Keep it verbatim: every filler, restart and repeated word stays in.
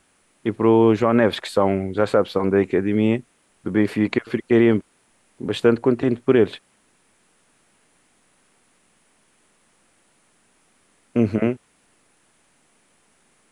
E para o João Neves, que são, já sabes, são da academia do Benfica, eu ficaria bastante contente por eles. Uhum.